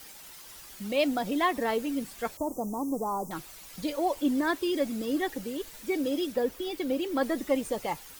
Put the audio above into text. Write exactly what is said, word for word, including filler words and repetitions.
में महिला driving instructor कन्नै नराज आं जे ओह् इन्ना धीरज नेईं रखदी जे मेरी गलतियें च मेरी मदद करी सकै।